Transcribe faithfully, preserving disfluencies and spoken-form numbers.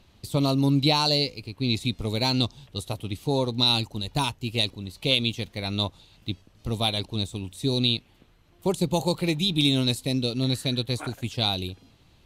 sono al mondiale e che quindi sì, proveranno lo stato di forma, alcune tattiche, alcuni schemi, cercheranno di provare alcune soluzioni, forse poco credibili non essendo, non essendo test ufficiali.